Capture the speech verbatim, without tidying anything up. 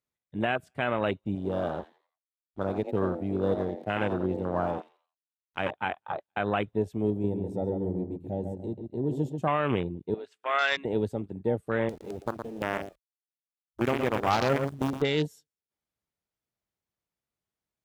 And that's kind of like the, uh, when I get to a review later, kind of the reason why I, I, I, I like this movie and this other movie, because it, it was just charming. It was fun. It was something different. It was something that we don't get a lot of these days.